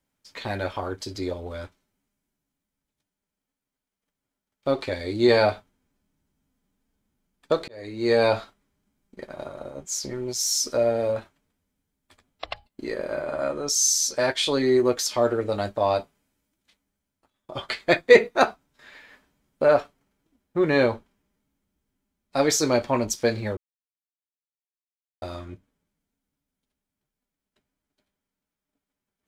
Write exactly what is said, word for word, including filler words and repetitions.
It's kind of hard to deal with. Okay, yeah. Okay, yeah. Yeah, it seems, uh... yeah, this actually looks harder than I thought. Okay. uh, who knew? Obviously my opponent's been here. Um...